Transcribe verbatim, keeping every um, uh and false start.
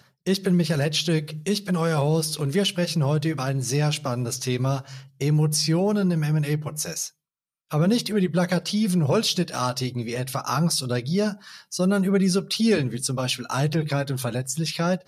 Ich bin Michael Hetzstück, ich bin euer Host und wir sprechen heute über ein sehr spannendes Thema, Emotionen im M und A-Prozess. Aber nicht über die plakativen, holzschnittartigen wie etwa Angst oder Gier, sondern über die subtilen, wie zum Beispiel Eitelkeit und Verletzlichkeit